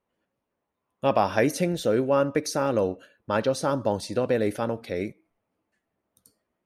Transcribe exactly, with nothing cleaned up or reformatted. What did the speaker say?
阿爸喺清水灣碧沙路買左三磅士多啤梨返屋企